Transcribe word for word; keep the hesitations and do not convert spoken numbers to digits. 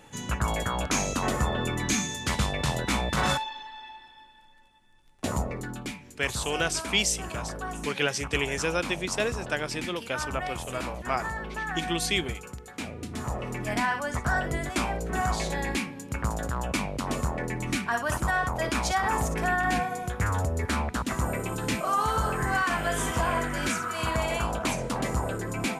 Personas físicas, porque las inteligencias artificiales están haciendo lo que hace una persona normal. Inclusive,